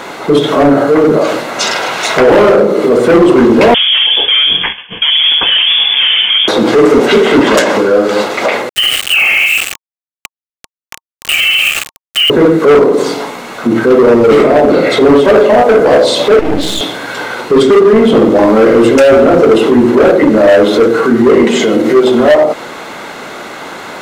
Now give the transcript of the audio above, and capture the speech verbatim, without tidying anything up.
just unheard of. A lot of the things we want and taking pictures up there. Take Earth compared to all the planets. So when we start talking about space, there's good reason why, as United Methodists, we've recognized that creation is not